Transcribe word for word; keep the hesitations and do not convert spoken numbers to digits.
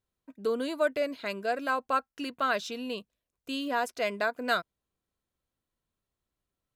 दोनूय वटेन हँगर लावपाक क्लिपां आशिल्लीं, तीं ह्या स्टँडाक ना.